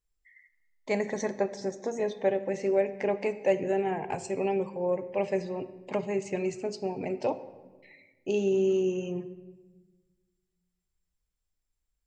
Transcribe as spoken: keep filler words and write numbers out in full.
tienes que hacer tantos estudios, pero pues igual creo que te ayudan a, a ser una mejor profesion- profesionista en su momento. Y